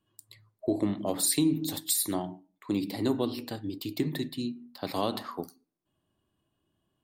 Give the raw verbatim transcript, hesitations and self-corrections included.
Хүүхэн овсхийн зочсноо түүнийг таниу бололтой мэдэгдэм төдий толгой дохив.